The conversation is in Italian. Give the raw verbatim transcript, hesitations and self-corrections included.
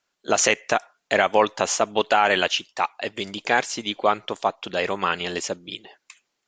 La setta era volta a sabotare la città e vendicarsi di quanto fatto dai Romani alle Sabine.